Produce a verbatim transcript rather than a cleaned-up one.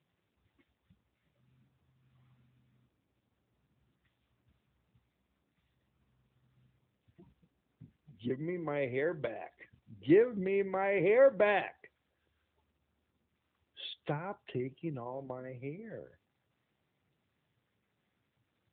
Give me my hair back. Give me my hair back. Stop taking all my hair.